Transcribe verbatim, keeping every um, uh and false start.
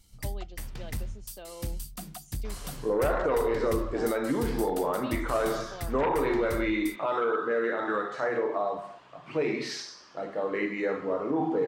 Coley just to be like, this is so stupid. Loreto is, a, is an unusual one because normally when we honor Mary under a title of a place, like Our Lady of Guadalupe,